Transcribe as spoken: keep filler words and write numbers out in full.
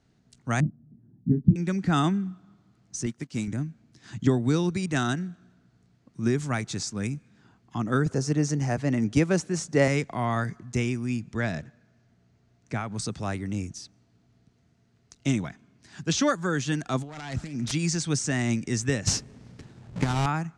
right? Your kingdom come, seek the kingdom. Your will be done, live righteously, on earth as it is in heaven, and give us this day our daily bread. God will supply your needs. Anyway, the short version of what I think Jesus was saying is this: God